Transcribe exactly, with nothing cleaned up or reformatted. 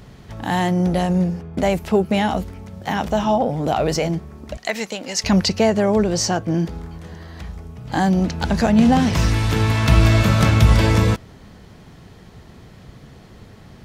and um, they've pulled me out of, out of the hole that I was in. Everything has come together all of a sudden, and I've got a new life.